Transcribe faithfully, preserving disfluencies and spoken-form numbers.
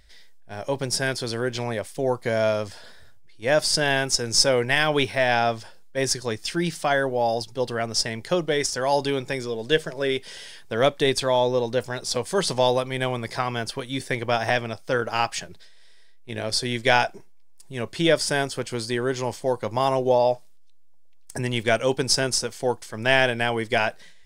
Uh, OPNsense was originally a fork of pfSense, and so now we have basically three firewalls built around the same code base. They're all doing things a little differently. Their updates are all a little different. So first of all, let me know in the comments what you think about having a third option. You know, so you've got, you know, pfSense, which was the original fork of MonoWall, and then you've got OPNsense that forked from that, and now we've got